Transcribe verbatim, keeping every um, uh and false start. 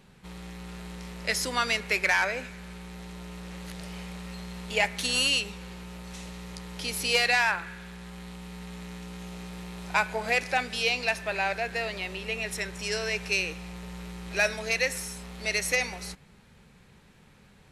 es sumamente grave. Y aquí quisiera acoger también las palabras de doña Emilia en el sentido de que las mujeres merecemos